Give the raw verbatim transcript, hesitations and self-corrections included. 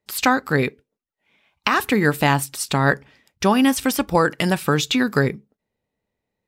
Start group. After your fast start, join us for support in the first year group.